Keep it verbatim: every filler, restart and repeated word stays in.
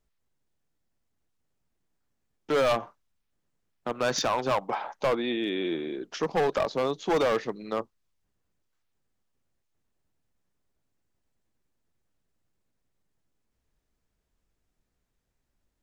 对啊，咱们来想想吧，到底之后打算做点什么呢？